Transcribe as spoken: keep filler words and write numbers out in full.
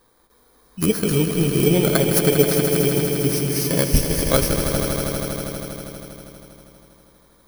Wir versuchen denen Einträge zu geben, die sich selbst nicht äußern können.